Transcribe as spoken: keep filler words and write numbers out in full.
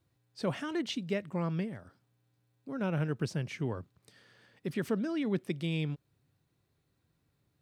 So how did she get Grand-Mère? We're not one hundred percent sure. If you're familiar with the game,